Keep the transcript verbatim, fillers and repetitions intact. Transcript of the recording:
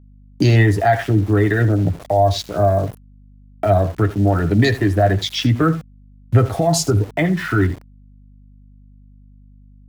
is actually greater than the cost of uh, brick and mortar. The myth is that it's cheaper. The cost of entry